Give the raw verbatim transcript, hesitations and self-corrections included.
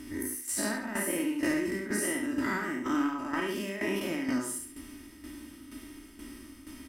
Start by saving thirty percent of the time on all body care and candles.